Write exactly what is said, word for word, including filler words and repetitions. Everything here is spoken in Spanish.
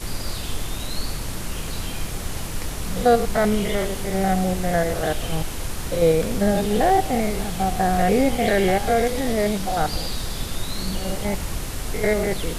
Los familiares eran una de razón. Eh, no la tenemos, en realidad a veces es bajo. Entonces, creo que sí.